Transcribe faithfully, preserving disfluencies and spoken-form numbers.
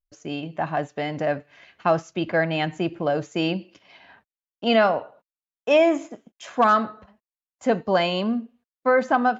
Pelosi, the husband of House Speaker Nancy Pelosi. You know, is Trump to blame for some of